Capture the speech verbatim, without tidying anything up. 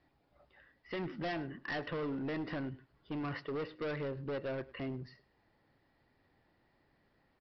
Since then, I told Linton he must whisper his bitter things.